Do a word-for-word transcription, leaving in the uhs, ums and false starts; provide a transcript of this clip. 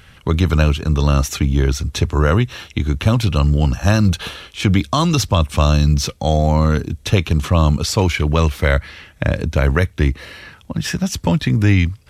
were given out in the last three years in Tipperary. You could count it on one hand. Should be on-the-spot fines or taken from a social welfare uh, directly. Well, you see, that's pointing the